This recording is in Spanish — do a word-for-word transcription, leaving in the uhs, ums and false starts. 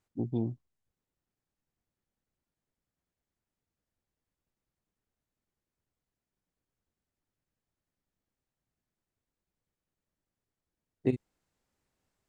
Ujú. Sí,